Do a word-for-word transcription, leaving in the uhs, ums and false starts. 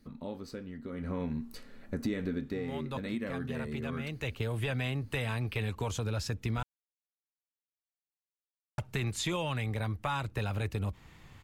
All of a sudden you're going home at the end of a day, un mondo che cambia rapidamente e che ovviamente anche nel corso della settimana, attenzione, in gran parte l'avrete notato,